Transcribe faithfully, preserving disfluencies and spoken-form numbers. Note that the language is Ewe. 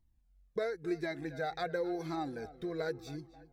Kpe glidzaglidza aɖewo hã le to la dzi.